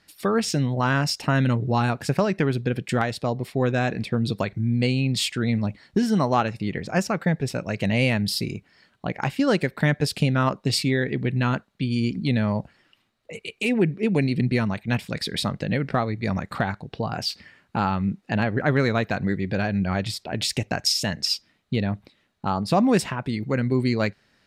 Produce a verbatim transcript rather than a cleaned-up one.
first and last time in a while, because I felt like there was a bit of a dry spell before that in terms of like mainstream, like this is in a lot of theaters. I saw Krampus at like an A M C. Like, I feel like if Krampus came out this year, it would not be, you know, it, it would, it wouldn't even be on like Netflix or something. It would probably be on like Crackle Plus. Um, and I, I really like that movie, but I don't know. I just, I just get that sense, you know? Um, so I'm always happy when a movie like